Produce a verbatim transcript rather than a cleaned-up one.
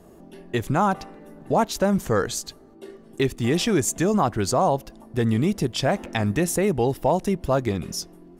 If not, watch them first. If the issue is still not resolved, then you need to check and disable faulty plugins.